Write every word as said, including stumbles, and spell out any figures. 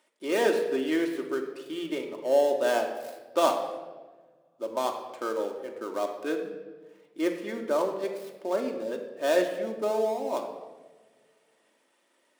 is the use of repeating all that stuff, the Mock Turtle interrupted, if you don't explain it as you go on.